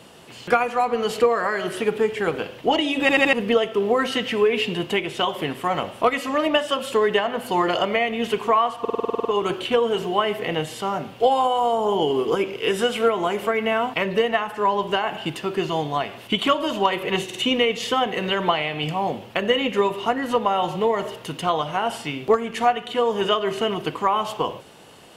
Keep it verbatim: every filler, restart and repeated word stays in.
Guy's robbing the store. Alright, let's take a picture of it. What do you guys would be like the worst situation to take a selfie in front of? Okay, so really messed up story down in Florida. A man used a crossbow to kill his wife and his son. Whoa, like, is this real life right now? And then after all of that, he took his own life. He killed his wife and his teenage son in their Miami home. And then he drove hundreds of miles north to Tallahassee, where he tried to kill his other son with a crossbow.